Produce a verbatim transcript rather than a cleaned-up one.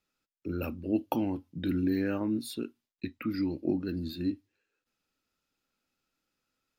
La brocante de Leernes est toujours organisée.